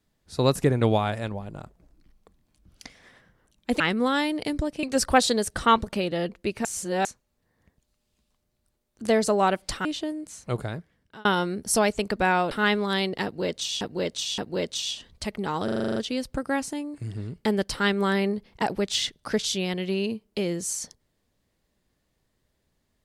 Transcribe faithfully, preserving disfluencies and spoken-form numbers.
So let's get into why and why not. I think timeline implicating this question is complicated because uh, there's a lot of times. Okay. Um. So I think about timeline at which at which at which technology is progressing, mm-hmm. and the timeline at which Christianity is